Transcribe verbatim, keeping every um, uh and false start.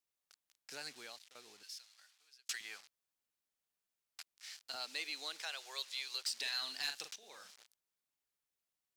Because I think we all struggle with it somewhere. Who is it for you? Uh, maybe one kind of worldview looks down at the poor.